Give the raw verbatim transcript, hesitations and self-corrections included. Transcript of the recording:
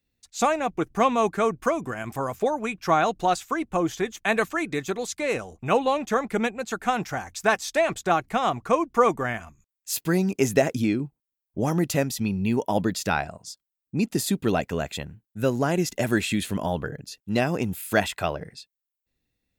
Sign up with promo code PROGRAM for a four-week trial plus free postage and a free digital scale. No long-term commitments or contracts. That's Stamps dot com, code PROGRAM. Spring, is that you? Warmer temps mean new Allbirds styles. Meet the Superlight Collection, the lightest ever shoes from Allbirds, now in fresh colors.